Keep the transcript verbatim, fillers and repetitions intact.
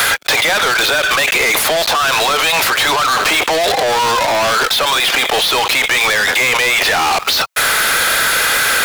together, does that make a full-time living for two hundred people, or are some of these people still keeping their game A jobs?